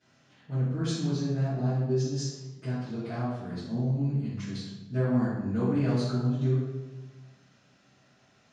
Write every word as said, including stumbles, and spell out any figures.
When a person was in that line of business, he got to look out for his own interest. There warn't nobody else going to do it.